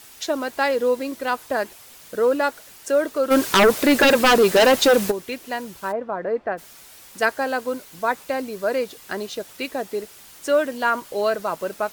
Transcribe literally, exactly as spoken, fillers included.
क्षमताय roving क्राफ्टांत रोलाक चड करून आउट्रिगर वा रिगराचेर बोटींतल्यान भायर वाडयतात, जाका लागून वाडट्या लिव्हरेज आनी शक्ती खातीर चड लांब ओअर वापरपाक